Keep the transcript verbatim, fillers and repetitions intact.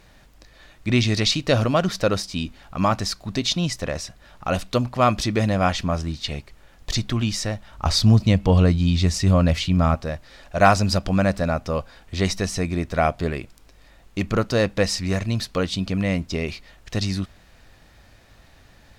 Když řešíte hromadu starostí a máte skutečný stres, ale v tom k vám přiběhne váš mazlíček, přitulí se a smutně pohledí, že si ho nevšímáte, rázem zapomenete na to, že jste se kdy trápili. I proto je pes věrným společníkem nejen těch, kteří zůstávají